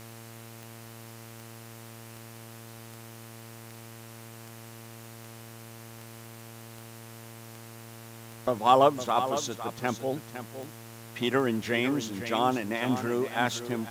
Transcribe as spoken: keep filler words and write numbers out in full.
Of Olives opposite the temple, Peter and James and John and Andrew asked him